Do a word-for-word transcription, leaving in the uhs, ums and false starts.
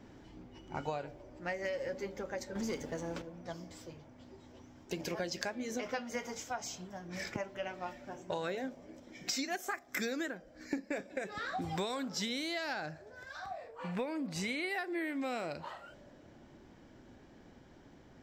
Agora. Mas eu tenho que trocar de camiseta, porque essa tá muito feia. Tem que trocar de camisa. É camiseta de faxina, não quero gravar por causa. Olha, tira essa câmera. Bom dia. Bom dia, minha irmã.